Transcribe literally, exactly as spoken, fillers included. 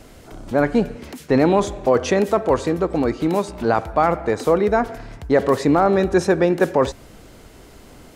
Vean aquí, tenemos ochenta por ciento, como dijimos, la parte sólida y aproximadamente ese veinte por ciento